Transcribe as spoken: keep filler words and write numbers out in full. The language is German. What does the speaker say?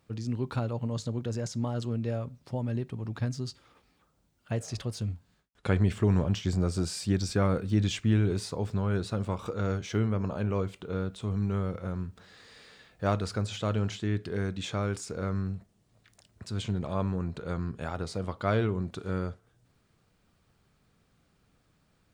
diesen Rückhalt auch in Osnabrück das erste Mal so in der Form erlebt, aber du kennst es, reizt dich trotzdem. Kann ich mich Flo nur anschließen, dass es jedes Jahr, jedes Spiel ist auf neu, ist einfach äh, schön, wenn man einläuft äh, zur Hymne, ähm, ja, das ganze Stadion steht, äh, die Schals ähm, zwischen den Armen und ähm, ja, das ist einfach geil und äh,